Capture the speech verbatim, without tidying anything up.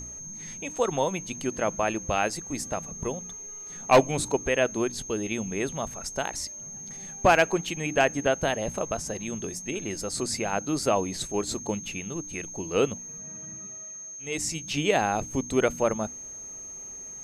Informou-me de que o trabalho básico estava pronto. Alguns cooperadores poderiam mesmo afastar-se. Para a continuidade da tarefa, bastariam dois deles, associados ao esforço contínuo de Herculano. Nesse dia, a futura forma